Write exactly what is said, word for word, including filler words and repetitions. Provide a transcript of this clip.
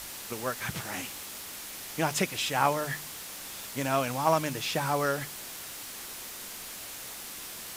the work, I pray. You know, I take a shower, you know, and while I'm in the shower,